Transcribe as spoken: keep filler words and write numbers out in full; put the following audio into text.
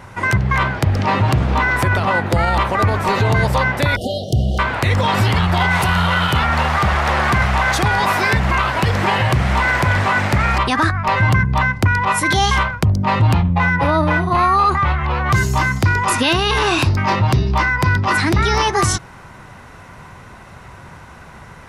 センター方向、これも頭上を襲ってエゴシが取った。超スーパーファインプレー。やば、すげえ。おお、すげえ。サンキューエゴシ。